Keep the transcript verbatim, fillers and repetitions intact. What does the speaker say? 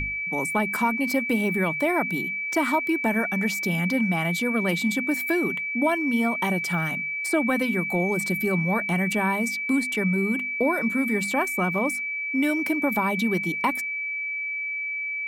like cognitive behavioral therapy to help you better understand and manage your relationship with food, one meal at a time. So whether your goal is to feel more energized, boost your mood, or improve your stress levels, Noom can provide you with the ex-